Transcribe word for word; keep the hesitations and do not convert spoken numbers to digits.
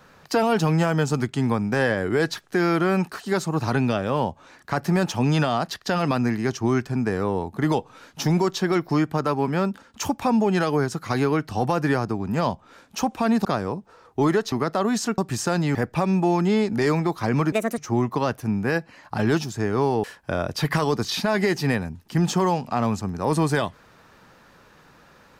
책장을 정리하면서 느낀 건데 왜 책들은 크기가 서로 다른가요? 같으면 정리나 책장을 만들기가 좋을 텐데요. 그리고 중고책을 구입하다 보면 초판본이라고 해서 가격을 더 받으려 하더군요. 초판이 더가요? 오히려 지우가 따로 있을 더 비싼 이유. 배판본이 내용도 갈무리 돼서 좋을 것 같은데 알려주세요. 어, 책하고도 친하게 지내는 김초롱 아나운서입니다. 어서 오세요.